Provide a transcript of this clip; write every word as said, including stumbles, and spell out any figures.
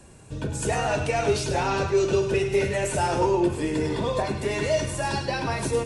Se ela quer o estável do P T nessa Rover, tá interessada, mas eu